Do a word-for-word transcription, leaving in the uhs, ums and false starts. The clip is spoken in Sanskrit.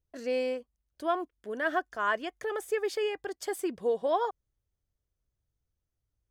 अरे, त्वं पुनः कार्यक्रमस्य विषये पृच्छसि भोः!